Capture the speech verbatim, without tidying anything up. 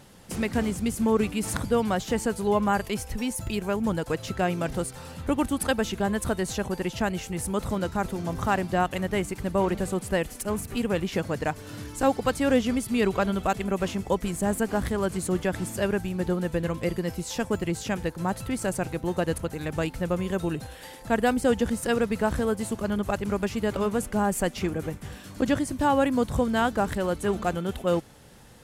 მექანიზმის მორიგის სხდომა შესაძლოა მარტის თვის პირველ მონაკვეთში გაიმართოს. Როგორც უწყებაში განაცხადეს შეხვედრის ჩანიშვნის მოთხოვნა ქართულმა მხარემ დააყენა და ეს იქნება ორი ათას ოცდაერთი წელს პირველი შეხვედრა. საოკუპაციო რეჟიმის მიერ უკანონო პატიმრობაში მყოფი ზაზა გახელაძის ოჯახის წევრები იმედოვნებენ, რომ ერგნეთის შეხვედრის შემდეგ მათთვის სასარგებლო გადაწყვეტილება იქნება მიღებული. გარდა ამისა, ოჯახის წევრები გახელაძის უკანონო პატიმრობაში დატოვებას გაასაჩივრებენ. ოჯახის მთავარი მოთხოვნაა გახელაძე უკანონო ტყვეობა